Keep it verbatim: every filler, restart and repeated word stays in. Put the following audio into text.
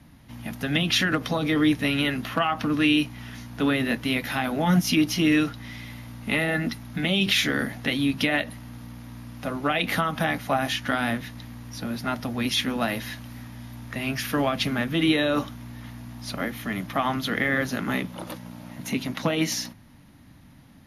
You have to make sure to plug everything in properly the way that the Akai wants you to, and make sure that you get the right compact flash drive so as not to waste your life. Thanks for watching my video. Sorry for any problems or errors that might have taken place.